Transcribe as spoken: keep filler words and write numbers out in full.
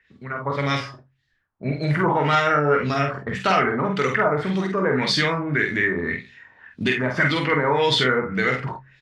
una cosa más, un, un flujo más, más estable, ¿no? Pero claro, es un poquito la emoción de, de, de, de hacer tu otro negocio, de ver tus